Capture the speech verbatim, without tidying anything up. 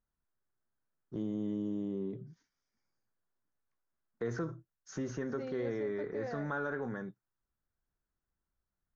Y eso sí siento Sí, yo siento que es un que mal argumento.